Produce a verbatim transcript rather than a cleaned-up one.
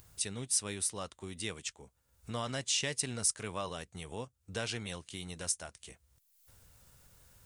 тянуть свою сладкую девочку, но она тщательно скрывала от него даже мелкие недостатки.